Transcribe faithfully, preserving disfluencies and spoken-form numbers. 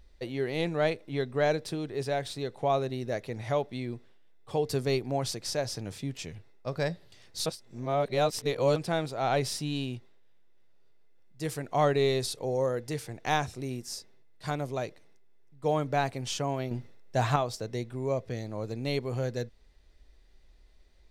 that you're in, right? Your gratitude is actually a quality that can help you cultivate more success in the future. Okay. So sometimes I see different artists or different athletes kind of like going back and showing the house that they grew up in or the neighborhood that